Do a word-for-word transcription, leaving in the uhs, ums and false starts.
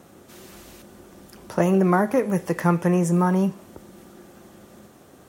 Playing the market with the company's money?